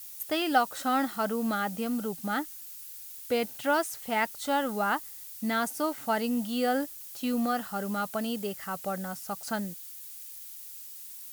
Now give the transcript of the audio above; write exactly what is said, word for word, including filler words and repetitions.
यस्तै लक्षणहरू मध्यम रूपमा पेट्रस फ्र्याक्चर वा नासोफरिन्गियल ट्युमरहरूमा पनि देखा पर्न सक्छन्।